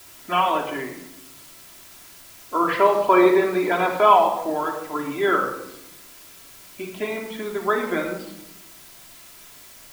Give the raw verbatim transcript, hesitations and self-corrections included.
Technology. Urschel played in the N F L for three years. He came to the Ravens